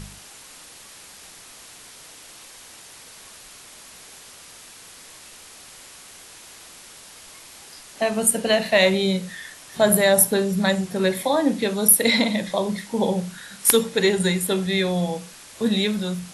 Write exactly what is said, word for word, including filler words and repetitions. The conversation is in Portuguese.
É, você prefere fazer as coisas mais no telefone? Porque você falou que ficou surpresa aí sobre o, o livro.